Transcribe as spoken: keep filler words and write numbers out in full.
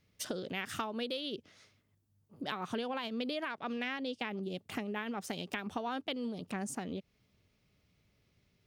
เฉินนะเขาไม่ได้เอ่อเขาเรียกว่าอะไรไม่ได้รับอำนาจในการเย็บทางด้านแบบศัลยกรรมเพราะว่ามันเป็นเหมือนการศัลย